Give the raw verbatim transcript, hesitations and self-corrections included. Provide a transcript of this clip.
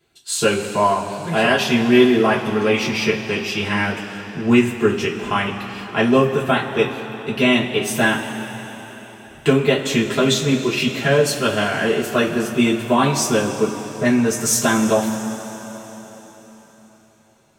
so far. I, I so. actually really like the relationship that she had with Bridget Pike. I love the fact that, again, it's that don't get too close to me, but she cares for her. It's like there's the advice there, but then there's the standoff